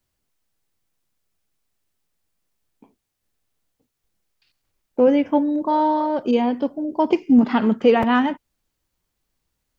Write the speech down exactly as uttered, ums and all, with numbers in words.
Tôi thì không có, ý là tôi không có thích một hẳn một thể loại nào hết.